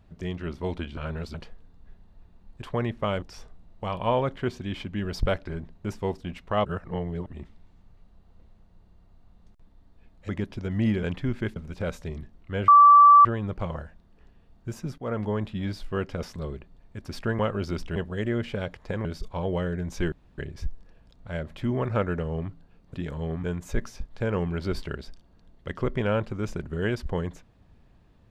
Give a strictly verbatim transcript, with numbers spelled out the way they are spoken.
dangerous voltage diners at twenty-five. While all electricity should be respected, this voltage problem will be. We get to the meat and two-fifths of the testing, measuring the power. This is what I'm going to use for a test load. It's a string watt resistor of Radio Shack ten ohms, all wired in series. I have two one hundred ohm, fifty ohm, and six ten ohm resistors. By clipping onto this at various points,